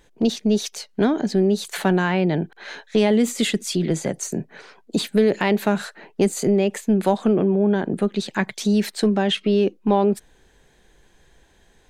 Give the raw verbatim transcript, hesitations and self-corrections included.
Nicht nicht, ne? Also nicht verneinen. Realistische Ziele setzen. Ich will einfach jetzt in den nächsten Wochen und Monaten wirklich aktiv zum Beispiel morgens